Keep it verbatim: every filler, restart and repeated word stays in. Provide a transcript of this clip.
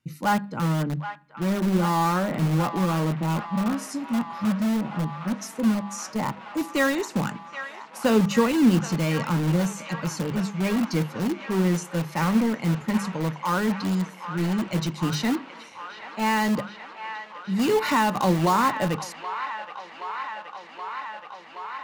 reflect on where we are and what we're all about, but also that idea of what's the next step, if there is one. So joining me today on this episode is Ray Diffley, who is the founder and principal of R D three Education. And you have a lot of experience